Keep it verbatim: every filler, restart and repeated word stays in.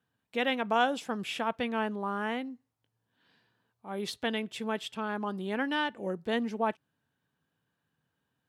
getting a buzz from shopping online? Are you spending too much time on the internet or binge watching?